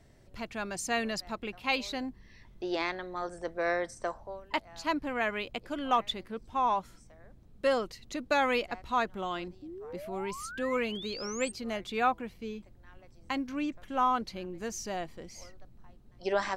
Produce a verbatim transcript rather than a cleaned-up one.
Petra-Amazonas publication, the animals, the birds, the whole... A temporary ecological path built to bury a pipeline before restoring the original geography and replanting the surface. You don't have